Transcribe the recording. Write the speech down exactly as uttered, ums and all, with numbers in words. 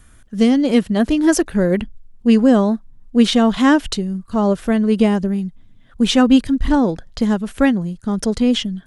Then, if nothing has occurred, we will, we shall have to call a friendly gathering. We shall be compelled to have a friendly consultation.